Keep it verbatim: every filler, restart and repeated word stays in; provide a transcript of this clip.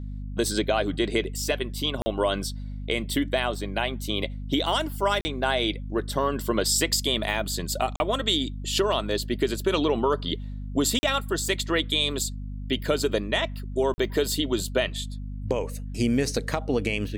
This is a guy who did hit seventeen home runs in two thousand nineteen. He, on Friday night, returned from a six-game absence. I, I want to be sure on this because it's been a little murky. Was he out for six straight games because of the neck or because he was benched? Both. He missed a couple of games